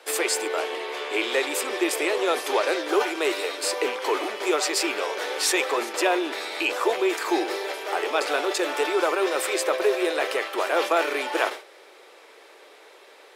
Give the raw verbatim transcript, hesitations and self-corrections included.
Festival. En la edición de este año actuarán Lori Meyers, El Columpio Asesino, Second Yal y Who Made Who. Además, la noche anterior habrá una fiesta previa en la que actuará Barry Brown.